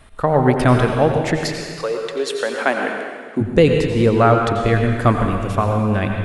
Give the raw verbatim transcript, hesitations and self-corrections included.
Carl recounted all the tricks he played to his friend Heinrich, who begged to be allowed to bear him company the following night.